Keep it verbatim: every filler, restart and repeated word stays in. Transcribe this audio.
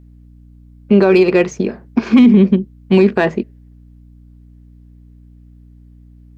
Gabriel García. Muy fácil.